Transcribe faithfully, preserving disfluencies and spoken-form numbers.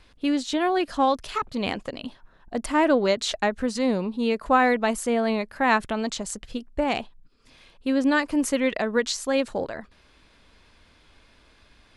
He was generally called Captain Anthony, a title which, I presume, he acquired by sailing a craft on the Chesapeake Bay. He was not considered a rich slaveholder.